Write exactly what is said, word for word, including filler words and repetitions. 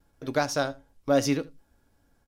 a tu casa, va a decir,